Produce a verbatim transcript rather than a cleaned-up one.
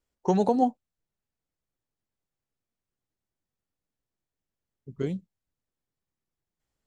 ¿Cómo, cómo? Ok.